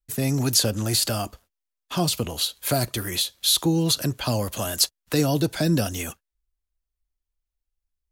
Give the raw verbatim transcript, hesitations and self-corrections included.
everything would suddenly stop. Hospitals, factories, schools, and power plants, they all depend on you.